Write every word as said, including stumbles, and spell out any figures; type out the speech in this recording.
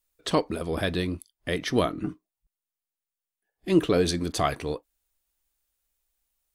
Top level heading H one. Enclosing the title